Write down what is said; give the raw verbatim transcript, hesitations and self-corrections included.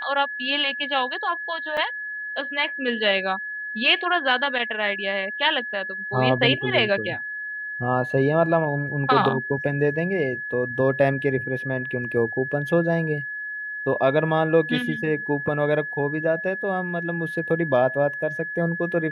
और आप ये लेके जाओगे तो आपको जो है स्नैक्स मिल जाएगा। ये थोड़ा ज्यादा बेटर आइडिया है, क्या लगता है तुमको, ये हाँ सही नहीं बिल्कुल रहेगा बिल्कुल। क्या? हाँ सही है, मतलब उन, उनको दो हाँ कूपन दे देंगे तो दो टाइम के रिफ्रेशमेंट के उनके वो कूपन हो जाएंगे। तो अगर मान लो हम्म किसी हम्म से हम्म। कूपन वगैरह खो भी जाता है तो हम मतलब उससे थोड़ी बात बात कर सकते हैं, उनको तो